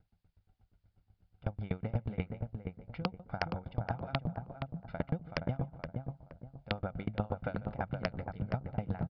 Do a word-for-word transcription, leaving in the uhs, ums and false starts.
Trong nhiều đêm liền đêm liền rút vào trong áo ấm và rút vào nhau. Tôi và Pino vẫn cảm nhận được những ngón tay lạnh